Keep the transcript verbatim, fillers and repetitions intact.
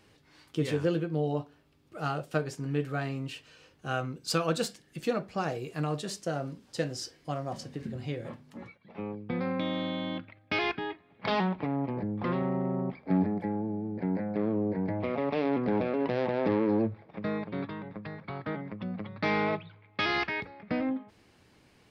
Gives yeah. you a little bit more uh, focus in the mid-range. Um, so I'll just, if you want to play, and I'll just um, turn this on and off so people can hear it.